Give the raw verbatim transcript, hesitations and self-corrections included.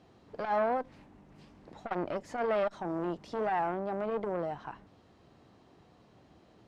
แล้วผลเอ็กซเรย์ของวีคที่แล้วยังไม่ได้ดูเลยค่ะ